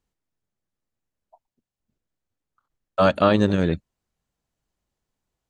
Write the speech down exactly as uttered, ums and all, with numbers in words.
A- aynen öyle.